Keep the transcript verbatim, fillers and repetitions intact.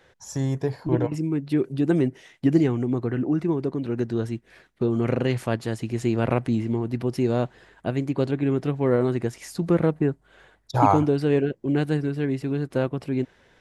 Sí, te juro. Buenísimo. Yo, yo también, yo tenía uno, me acuerdo, el último autocontrol que tuve así, fue uno re facha, así que se iba rapidísimo, tipo se iba a veinticuatro kilómetros por hora, no sé, casi súper rápido. Y Ya. cuando eso había una estación de servicio que se estaba construyendo.